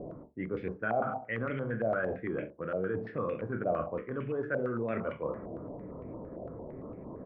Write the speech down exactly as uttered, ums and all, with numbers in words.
y que os está enormemente agradecida por haber hecho ese trabajo. Es que no puede estar en un lugar mejor.